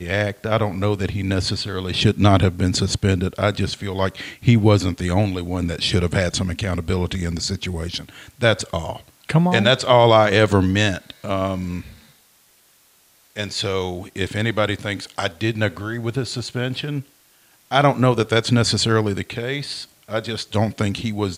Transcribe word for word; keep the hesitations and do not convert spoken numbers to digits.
the act. I don't know that he necessarily should not have been suspended. I just feel like he wasn't the only one that should have had some accountability in the situation. That's all. Come on. And that's all I ever meant. Um, and so if anybody thinks I didn't agree with his suspension, I don't know that that's necessarily the case. I just don't think he was